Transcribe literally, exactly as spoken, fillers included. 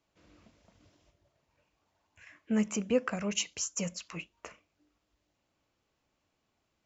на тебе короче пиздец будет